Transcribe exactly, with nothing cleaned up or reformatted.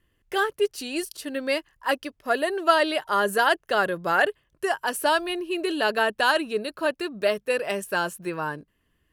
کانٛہہ تہ چیز چھنہٕ مےٚ اکہ پھۄلن والہِ آزاد کارٕبار تہٕ اسامین ہٕنٛد لگاتار ینہٕ کھۄتہٕ بہتر احساس دوان۔